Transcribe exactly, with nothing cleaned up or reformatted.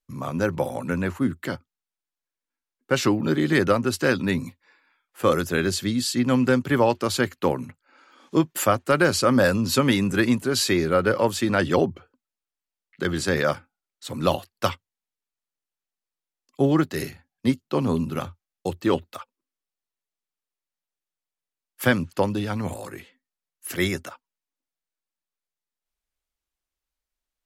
hemma när barnen är sjuka. Personer i ledande ställning, företrädesvis inom den privata sektorn, uppfattar dessa män som mindre intresserade av sina jobb, det vill säga som lata. Året är nittonhundraåttioåtta. femtonde januari, fredag.